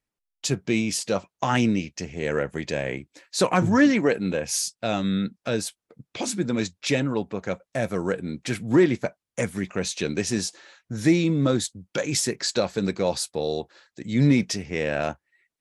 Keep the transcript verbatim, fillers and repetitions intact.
to be stuff I need to hear every day. So I've really written this um, as possibly the most general book I've ever written, just really for every Christian. This is the most basic stuff in the gospel that you need to hear